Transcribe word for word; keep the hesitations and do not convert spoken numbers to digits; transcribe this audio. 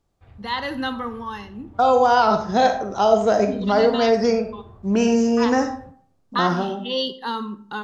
That is number one. Oh, wow. I was like, micromanaging, mean. I, uh-huh. I hate um. Uh,